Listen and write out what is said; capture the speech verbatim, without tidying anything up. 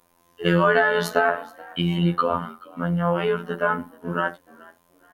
Egoera ez da idilikoa, baina hogei urtetan urrats